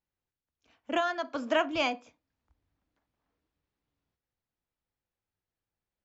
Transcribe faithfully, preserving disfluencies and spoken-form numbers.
рано поздравлять